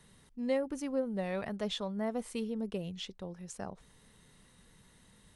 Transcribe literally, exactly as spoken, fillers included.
Nobody will know, and I shall never see him again, she told herself.